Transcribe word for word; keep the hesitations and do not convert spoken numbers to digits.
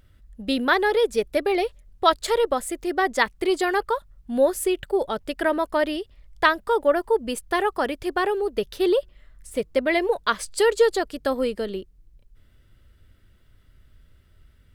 ବିମାନରେ ଯେତେବେଳେ ପଛରେ ବସିଥିବା ଯାତ୍ରୀ ଜଣକ ମୋ ସିଟ୍‌କୁ ଅତିକ୍ରମ କରି ତାଙ୍କ ଗୋଡ଼କୁ ବିସ୍ତାର କରିଥିବାର ମୁଁ ଦେଖିଲି, ସେତେବେଳେ ମୁଁ ଆଶ୍ଚର୍ଯ୍ୟଚକିତ ହୋଇଗଲି।